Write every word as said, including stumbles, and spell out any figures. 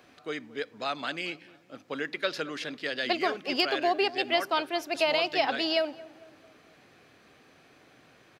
कोई बामानी political solution किया जाए। ये तो वो भी अपनी प्रेस कॉन्फ्रेंस में कह रहे हैं कि अभी ये